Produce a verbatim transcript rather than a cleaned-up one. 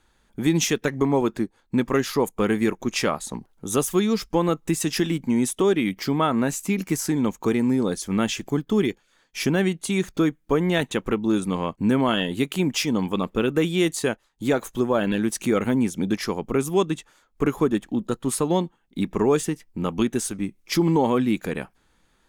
Він ще, так би мовити, не пройшов перевірку часом. За свою ж понад тисячолітню історію чума настільки сильно вкорінилась в нашій культурі, що навіть ті, хто й поняття приблизного не має, яким чином вона передається, як впливає на людський організм і до чого призводить, приходять у тату-салон і просять набити собі чумного лікаря.